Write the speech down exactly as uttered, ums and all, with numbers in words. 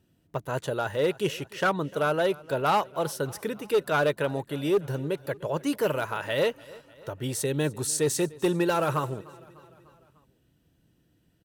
पता चला है कि शिक्षा मंत्रालय कला और संस्कृति के कार्यक्रमों के लिए धन में कटौती कर रहा है, तभी से मैं गुस्से से तिलमिला रहा हूँ।